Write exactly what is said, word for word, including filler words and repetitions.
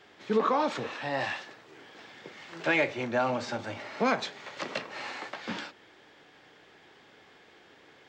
You look awful. Yeah. I think I came down with something. What?